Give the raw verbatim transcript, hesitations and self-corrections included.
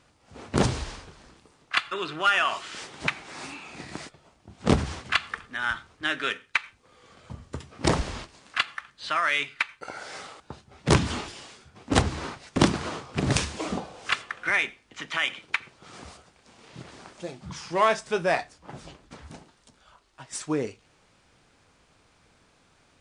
It was way off. Nah, no good. Sorry. Great, it's a take. Thank Christ for that. I swear.